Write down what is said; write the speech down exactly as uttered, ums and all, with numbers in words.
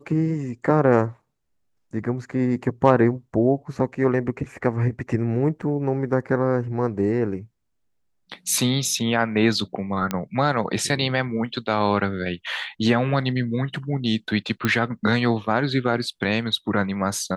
Que, cara, digamos que, que eu parei um pouco, só que eu lembro que ele ficava repetindo muito o nome daquela irmã dele. Sim, sim, a Nezuko, mano. Mano, esse anime é muito da hora, velho. E é um anime muito bonito e, tipo, já ganhou vários e vários prêmios por animação.